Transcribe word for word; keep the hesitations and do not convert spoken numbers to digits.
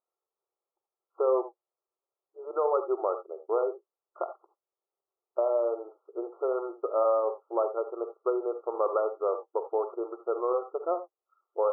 So, you know I do marketing, right? Correct. And in terms of, like, I can explain it from a lens of before Cambridge Analytica, or